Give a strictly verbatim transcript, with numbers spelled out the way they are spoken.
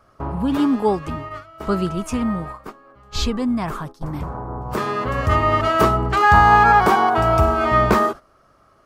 Уильям Голдинг, повелитель мух, Шибеннәр хакиме.